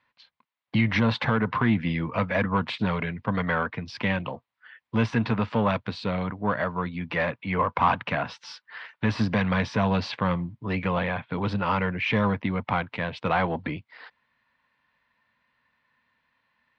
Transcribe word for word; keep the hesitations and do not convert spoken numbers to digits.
You just heard a preview of Edward Snowden from American Scandal. Listen to the full episode wherever you get your podcasts. This has been Mycelis from Legal A F. It was an honor to share with you a podcast that I will be